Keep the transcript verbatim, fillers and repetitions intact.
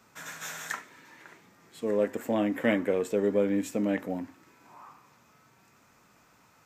Sort of like the flying crank ghost, everybody needs to make one.